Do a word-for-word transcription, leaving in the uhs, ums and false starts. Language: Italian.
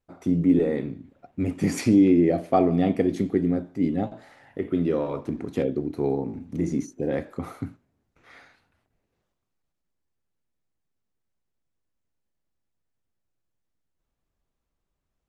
fattibile mettersi a farlo neanche alle cinque di mattina e quindi ho tempo cioè ho dovuto desistere, ecco.